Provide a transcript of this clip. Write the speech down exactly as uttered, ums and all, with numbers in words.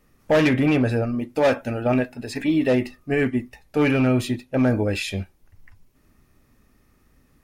Paljud inimesed on meid toetanud annetades riideid, mööblit, toidunõusid ja mänguasju.